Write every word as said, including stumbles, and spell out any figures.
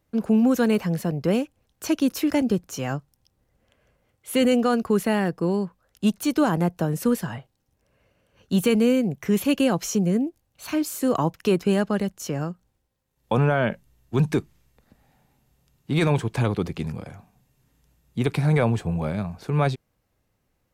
공모전에 당선돼 책이 출간됐지요. 쓰는 건 고사하고 읽지도 않았던 소설. 이제는 그 세계 없이는 살 수 없게 되어버렸지요. 어느 날 문득 이게 너무 좋다라고 또 느끼는 거예요. 이렇게 사는 게 너무 좋은 거예요. 술 마시고